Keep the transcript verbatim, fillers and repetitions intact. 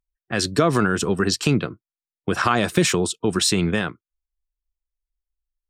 as governors over his kingdom, with high officials overseeing them.